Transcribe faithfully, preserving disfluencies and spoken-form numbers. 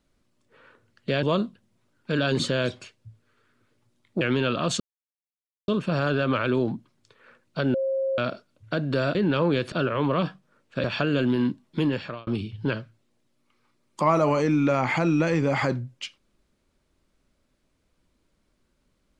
يظل الأنساك من الأصل، فهذا معلوم أن أدى إنه يتأل عمره فيحلل من من إحرامه. نعم. قال: وإلا حل إذا حج.